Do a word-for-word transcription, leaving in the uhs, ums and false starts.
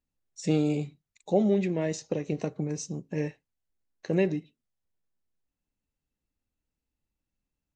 Sim, comum demais pra quem tá começando. É, canelite.